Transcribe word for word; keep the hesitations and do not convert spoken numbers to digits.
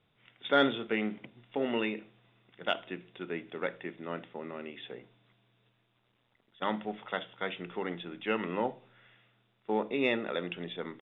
Standards have been formally adapted to the Directive nine forty-nine E C. Example for classification according to the German law for E N eleven twenty-seven